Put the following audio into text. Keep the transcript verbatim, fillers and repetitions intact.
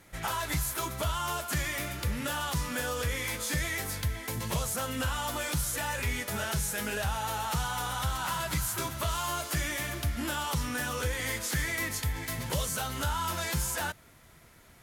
А відступати нам не личить, бо за нами вся рідна земля. А відступати нам не личить, бо за нами